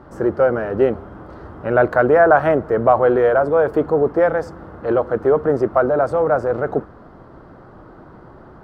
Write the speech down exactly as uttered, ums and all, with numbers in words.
Distrito de Medellín. En la Alcaldía de la Gente, bajo el liderazgo de Fico Gutiérrez, el objetivo principal de las obras es recuperar